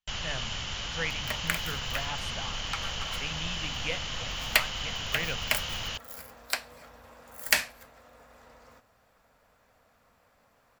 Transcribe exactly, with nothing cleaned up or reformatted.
them trading future draft stock. They need to get picks, not get rid of them.